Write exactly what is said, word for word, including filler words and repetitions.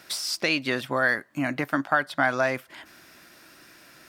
stages where, you know, different parts of my life